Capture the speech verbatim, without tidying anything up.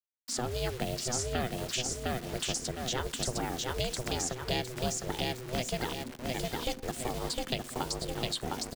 So the base is thirty, which is to jump to where a big piece of dead wood land, pick it up, pick it up, hit the forest, pick fast, pick fast.